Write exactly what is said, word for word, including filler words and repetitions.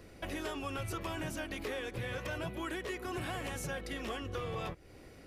लांबूनच पाण्यासाठी खेळ खेळताना पुढे टिकून राहण्यासाठी म्हणतो